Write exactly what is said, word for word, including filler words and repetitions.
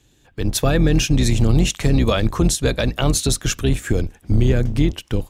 Wenn zwei Menschen, die sich noch nicht kennen, über ein Kunstwerk ein ernstes Gespräch führen, mehr geht doch